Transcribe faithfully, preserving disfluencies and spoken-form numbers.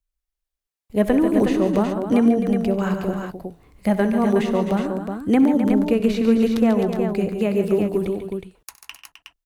Gathoni wa Mucomba nĩ mũmbunge waku. Gathoni wa Mucomba nĩ mũmbunge gĩcigo-inĩ kĩa ũmbunge gĩa Gĩthũngũri.